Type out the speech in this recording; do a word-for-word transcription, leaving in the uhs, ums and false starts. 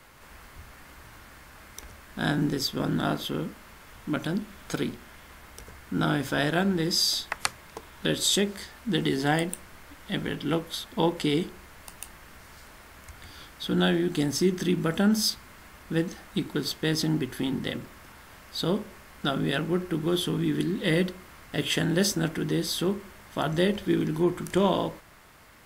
and this one also button three. Now if I run this, let's check the design if it looks okay. So now you can see three buttons with equal space in between them. So now we are good to go. So we will add action listener to this. So for that we will go to top